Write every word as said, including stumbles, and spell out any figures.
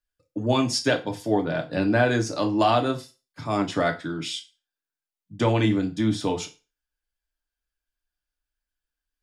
one step before that, and that is a lot of contractors don't even do social.